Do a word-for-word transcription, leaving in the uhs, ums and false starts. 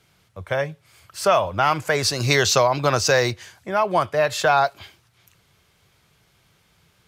okay? So now I'm facing here, so I'm gonna say, you know, I want that shot.